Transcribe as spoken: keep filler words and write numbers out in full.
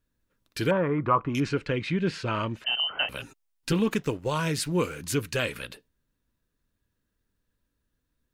Today, Doctor Yusuf takes you to Psalm seven to look at the wise words of David.